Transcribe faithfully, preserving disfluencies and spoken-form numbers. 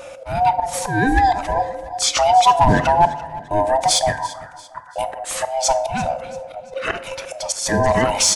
Stream divider over the snow. It would freeze and develop. It would take to see the race.